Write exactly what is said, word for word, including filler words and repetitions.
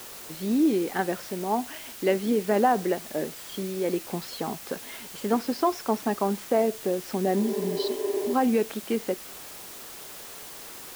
vie et inversement, la vie est valable euh, si elle est consciente. Et c'est dans ce sens qu'en cinquante-sept, son ami pourra lui appliquer cette